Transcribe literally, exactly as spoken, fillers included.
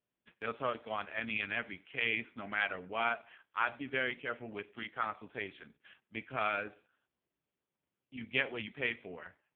They'll take on any and every case, no matter what. I'd be very careful with free consultations because you get what you pay for.